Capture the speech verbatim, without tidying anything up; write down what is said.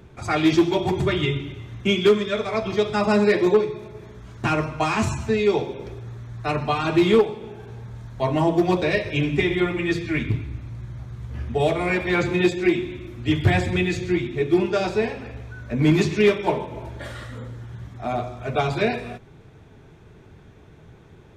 salishumba putfaye illuminor tara dushot na sa reboi tar bastio tar badio Parma hukumote Interior Ministry, Border Affairs Ministry, Defense Ministry, hedunda ase Ministry of Court, uh, eta ase